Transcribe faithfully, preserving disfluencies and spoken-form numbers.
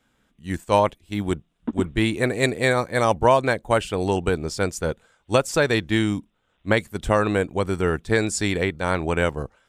you thought he would, would be? And, and, and, and I'll broaden that question a little bit in the sense that let's say they do make the tournament, whether they're a ten seed, eight, nine, whatever.